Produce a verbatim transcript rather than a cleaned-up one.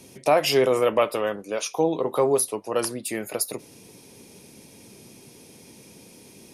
Также разрабатываем для школ руководство по развитию инфраструктуры